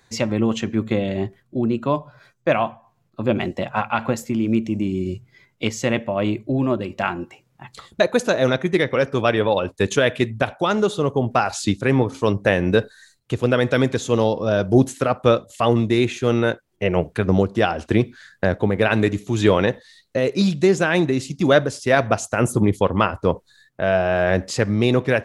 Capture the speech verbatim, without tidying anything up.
sia veloce più che unico, però ovviamente ha, ha questi limiti di essere poi uno dei tanti. Ecco. Beh, questa è una critica che ho letto varie volte, cioè che da quando sono comparsi i framework front-end, che fondamentalmente sono eh, Bootstrap, Foundation e non credo molti altri, eh, come grande diffusione, eh, il design dei siti web si è abbastanza uniformato. Uh, c'è meno crea-